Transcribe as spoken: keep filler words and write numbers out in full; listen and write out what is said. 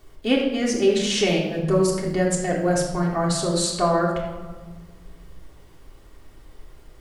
It is a shame that those cadets at West Point are so starved.